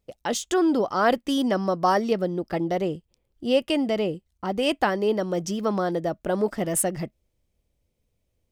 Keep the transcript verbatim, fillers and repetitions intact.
ಅಷ್ಟೊಂದು ಆರ್ತಿ ನಮ್ಮ ಬಾಲ್ಯವನ್ನು ಕಂಡರೆ, ಏಕೆಂದರೆ ಅದೇ ತಾನೇ ನಮ್ಮ ಜೀವಮಾನದ ಪ್ರಮುಖ ರಸಘಟ್ಟ.